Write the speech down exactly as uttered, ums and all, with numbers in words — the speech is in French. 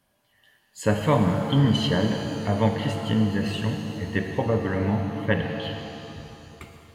Sa forme initiale, avant christianisation, était probablement phallique.